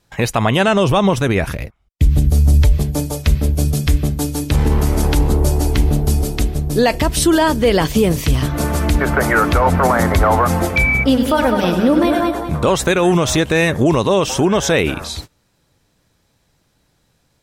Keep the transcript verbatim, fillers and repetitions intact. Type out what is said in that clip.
Esta mañana nos vamos de viaje. La cápsula de la ciencia. Informe número dos cero uno siete uno dos uno seis.